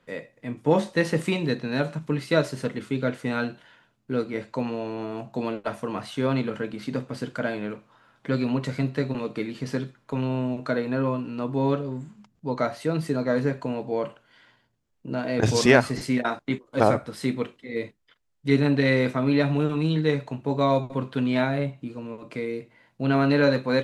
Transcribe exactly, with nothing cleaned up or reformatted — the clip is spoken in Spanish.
eh, en pos de ese fin de tener artes policiales se sacrifica al final lo que es como, como la formación y los requisitos para ser carabinero. Creo que mucha gente como que elige ser como carabinero no por vocación, sino que a veces como por, na- eh, por Necesidad, necesidad. Sí, claro. exacto, sí, porque vienen de familias muy humildes, con pocas oportunidades y como que una manera de poder